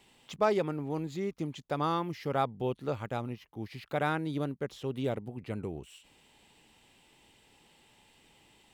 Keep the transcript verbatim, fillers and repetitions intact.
چِپا یمن ووٚن زِ تِم چھِ تمام شراب بوتلہٕ ہٹاونٕچ کوٗشش کران یِمن پٮ۪ٹھ سعودی عربُک جنڈٕ اوس۔